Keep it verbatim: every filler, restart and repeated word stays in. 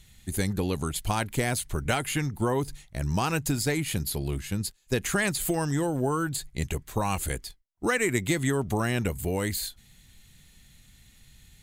Everything delivers podcast production, growth, and monetization solutions that transform your words into profit. Ready to give your brand a voice?